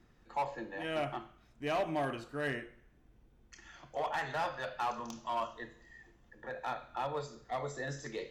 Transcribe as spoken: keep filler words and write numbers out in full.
coffin there. Yeah, the album art is great. Oh, I love the album art. It, but I, I was I was the instigator.